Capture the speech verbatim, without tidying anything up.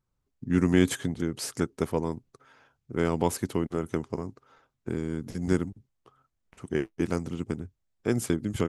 Yürümeye çıkınca bisiklette falan veya basket oynarken falan e, dinlerim. Çok e- eğlendirir beni. En sevdiğim